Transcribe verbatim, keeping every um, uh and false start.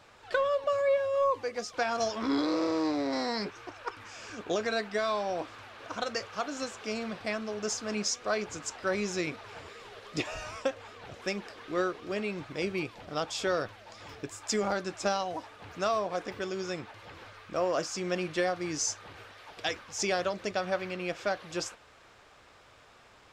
Come on, Mario! Biggest battle. Mm. Look at it go. How did they, how does this game handle this many sprites? It's crazy. I think we're winning, maybe. I'm not sure. It's too hard to tell. No, I think we're losing. No, I see many jabbies. I see, I don't think I'm having any effect. Just